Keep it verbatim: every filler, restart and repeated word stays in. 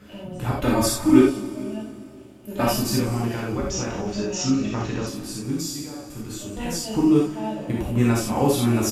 Ihr habt da was Cooles. Lasst uns hier doch mal eine geile Website aufsetzen. Ich mache dir das ein bisschen günstiger. Dafür bist du ein Testkunde. Wir probieren das mal aus. Wenn das